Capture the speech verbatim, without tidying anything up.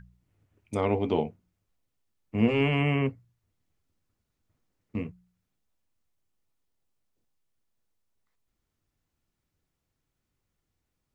なるほど。うーん。うん。